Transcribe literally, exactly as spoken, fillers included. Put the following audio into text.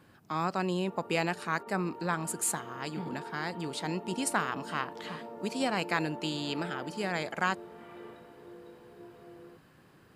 อ๋อตอนนี้ปอเปี๊ยะนะคะกำลังศึกษาอยู่นะคะ อยู่ชั้นปีที่สามค่ะ ค่ะ วิทยาลัยการดนตรี มหาวิทยาลัยราช